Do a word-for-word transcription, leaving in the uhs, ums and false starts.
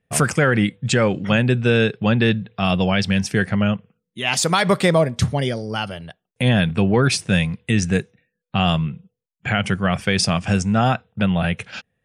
For clarity, Joe, when did the when did uh, the Wise Man Sphere come out? Yeah, so my book came out in twenty eleven. And the worst thing is that um, Patrick Rothfuss has not been like,